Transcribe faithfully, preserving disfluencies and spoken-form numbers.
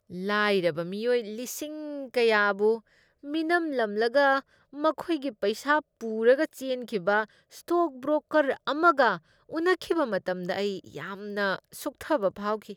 ꯂꯥꯏꯔꯕ ꯃꯤꯑꯣꯏ ꯂꯤꯁꯤꯡ ꯀꯌꯥꯕꯨ ꯃꯤꯅꯝꯂꯝꯂꯒ ꯃꯈꯣꯏꯒꯤ ꯄꯩꯁꯥ ꯄꯨꯔꯒ ꯆꯦꯟꯈꯤꯕ ꯁ꯭ꯇꯣꯛ ꯕ꯭ꯔꯣꯀꯔ ꯑꯃꯒ ꯎꯅꯈꯤꯕ ꯃꯇꯝꯗ ꯑꯩ ꯌꯥꯝꯅ ꯁꯨꯛꯊꯕ ꯐꯥꯎꯈꯤ꯫